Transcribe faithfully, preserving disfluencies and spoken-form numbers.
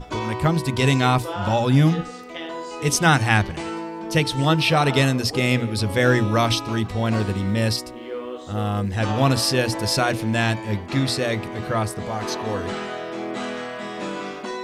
But when it comes to getting off volume, it's not happening. Takes one shot again in this game. It was a very rushed three-pointer that he missed. Um, had one assist. Aside from that, a goose egg across the box score.